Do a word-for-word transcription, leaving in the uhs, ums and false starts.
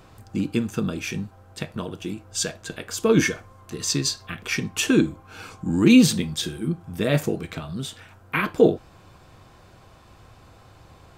the information technology sector exposure. This is action two. Reasoning two therefore becomes Apple